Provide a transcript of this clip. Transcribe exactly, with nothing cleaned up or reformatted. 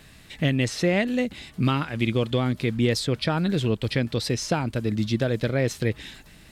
N S L, ma vi ricordo anche B S O Channel sull'ottocentosessanta del digitale terrestre